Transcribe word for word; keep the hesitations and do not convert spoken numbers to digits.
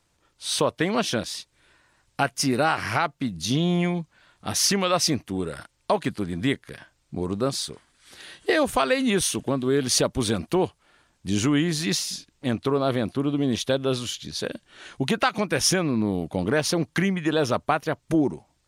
Só tem uma chance: atirar rapidinho, acima da cintura. Ao que tudo indica, Moro dançou. E eu falei nisso quando ele se aposentou de juiz e entrou na aventura do Ministério da Justiça. O que está acontecendo no Congresso é um crime de lesa-pátria puro.